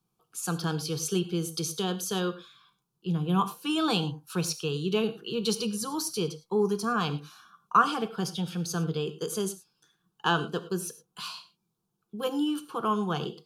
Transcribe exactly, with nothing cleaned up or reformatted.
sometimes your sleep is disturbed. So, you know, you're not feeling frisky. You don't, you're just exhausted all the time. I had a question from somebody that says, um, that was, when you've put on weight,